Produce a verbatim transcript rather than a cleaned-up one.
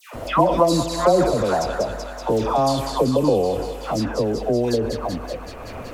Not one spoke of the latter, or passed from the law until all is accomplished.